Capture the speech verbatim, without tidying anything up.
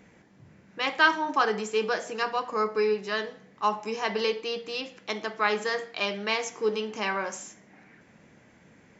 Metta Home for the Disabled Singapore Corporation of Rehabilitative Enterprises and Mas Kuning Terrace